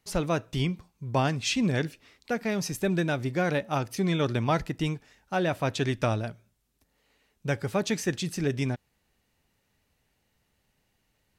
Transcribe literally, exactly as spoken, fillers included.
salva timp, bani și nervi dacă ai un sistem de navigare a acțiunilor de marketing ale afacerii tale. Dacă faci exercițiile din